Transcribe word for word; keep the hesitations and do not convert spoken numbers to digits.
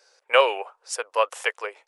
No, said Blood thickly.